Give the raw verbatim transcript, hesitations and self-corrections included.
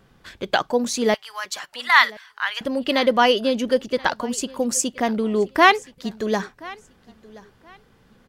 Dia tak kongsi lagi wajah Bilal. Ha, dia kata mungkin ada baiknya juga kita tak kongsi-kongsikan dulu kan. Gitulah.